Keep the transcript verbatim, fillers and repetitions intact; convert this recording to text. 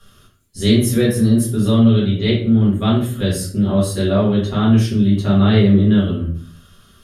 Sehenswert sind insbesondere die Decken- und Wandfresken aus der lauretanischen Litanei im Inneren.